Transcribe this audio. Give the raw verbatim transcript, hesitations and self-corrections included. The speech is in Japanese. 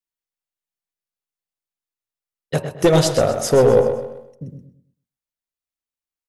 やってました。そう。